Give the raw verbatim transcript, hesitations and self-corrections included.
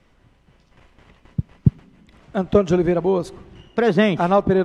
Antônio de Oliveira Bosco. Presente. Arnaldo Pereira